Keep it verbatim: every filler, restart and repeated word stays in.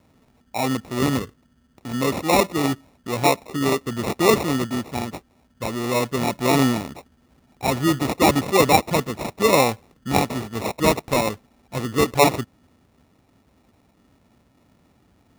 on the perimeter. And most likely, we'll help create the dispersion of the defense that will open up running lanes. As we've described before, that type of skill matches the stretch play as a good passage.